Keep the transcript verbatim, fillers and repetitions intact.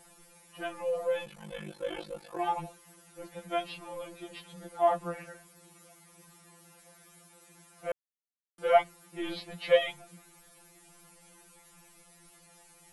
General arrangement indicates that throttle with conventional linkage to the carburetor. That is the chain.